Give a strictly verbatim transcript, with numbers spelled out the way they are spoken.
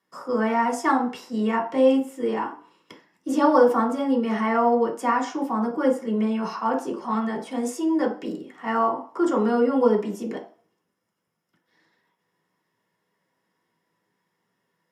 盒呀、橡皮呀、杯子呀。以前我的房间里面还有我家书房的柜子里面有好几筐的全新的笔，还有各种没有用过的笔记本。